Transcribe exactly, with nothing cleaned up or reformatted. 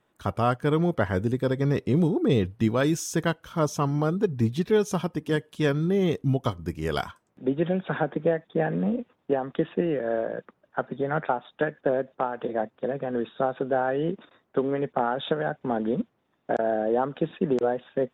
කතා කරමු පැහැදිලි කරගෙන එමු මේ ඩිවයිස් එකක් හා සම්බන්ධ ඩිජිටල් සහතිකයක් කියන්නේ මොකක්ද කියලා. ඩිජිටල් සහතිකයක් කියන්නේ යම්කිසි අපි කියනවා trusted third party එකක් කියලා. කියන්නේ විශ්වාසදායී තුන්වෙනි පාර්ශවයක් මගින් යම්කිසි ඩිවයිස් එකක